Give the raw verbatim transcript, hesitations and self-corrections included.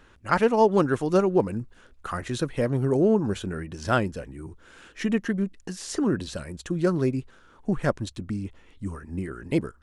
Not at all wonderful that a woman, conscious of having her own mercenary designs on you, should attribute similar designs to a young lady who happens to be your near neighbor.